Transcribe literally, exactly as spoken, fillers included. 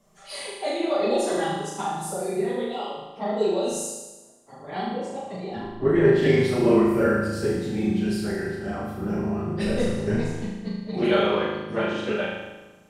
And you know what? It was around this time, so you never know. Probably was around this time, yeah. We're gonna change the lower third to say Janine just fingers now from now on. That's okay. We gotta like register that